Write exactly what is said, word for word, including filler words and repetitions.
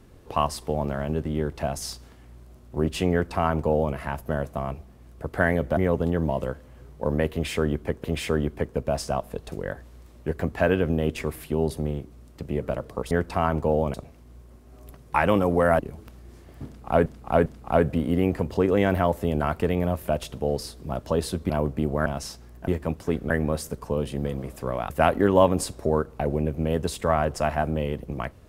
possible on their end of the year tests, reaching your time goal in a half marathon, preparing a better meal than your mother, or making sure you pick, making sure you pick the best outfit to wear. Your competitive nature fuels me to be a better person. Your time goal, and I don't know where I'd do. I would, I would, I would be eating completely unhealthy and not getting enough vegetables. My place would be, I would be wearing less. I'd be a complete wearing most of the clothes you made me throw out. Without your love and support, I wouldn't have made the strides I have made in my